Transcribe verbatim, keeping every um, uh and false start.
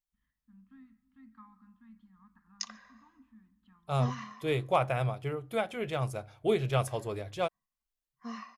啊，对，挂单嘛，就是对啊，就是这样子啊，我也是这样操作的呀。这样，唉，